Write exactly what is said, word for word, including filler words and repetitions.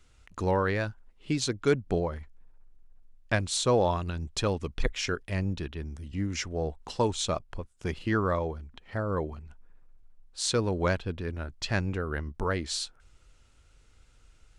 Gloria, he's a good boy. And so on until the picture ended in the usual close-up of the hero and heroine, silhouetted in a tender embrace.